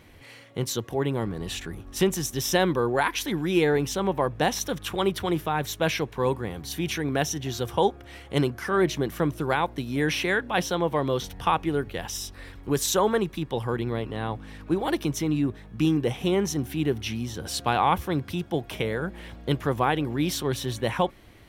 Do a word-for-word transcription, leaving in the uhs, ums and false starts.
and supporting our ministry. Since it's December, we're actually re-airing some of our best of twenty twenty-five special programs featuring messages of hope and encouragement from throughout the year shared by some of our most popular guests. With so many people hurting right now, we want to continue being the hands and feet of Jesus by offering people care and providing resources that help